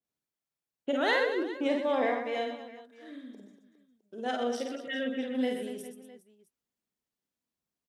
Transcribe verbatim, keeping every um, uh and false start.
كمان! يا نهار أبيض! لأ، هو شكله فعلًا فيلم لذيذ.